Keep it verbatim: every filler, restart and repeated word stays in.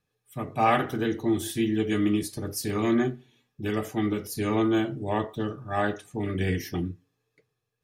Fa parte del consiglio di amministrazione della Fondazione Water Right Foundation.